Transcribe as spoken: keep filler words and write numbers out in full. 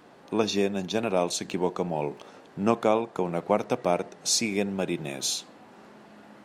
La gent en general s'equivoca molt: no cal que una quarta part siguen mariners.